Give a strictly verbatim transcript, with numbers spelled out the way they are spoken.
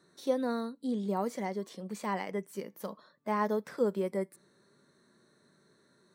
天呢一聊起来就停不下来的节奏，大家都特别的